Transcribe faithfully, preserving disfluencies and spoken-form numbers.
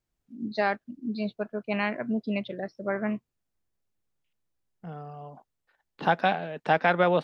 যা জিনিসপত্র কেনার আপনি কিনে চলে আসতে পারবেন। থাকা থাকার ব্যবস্থা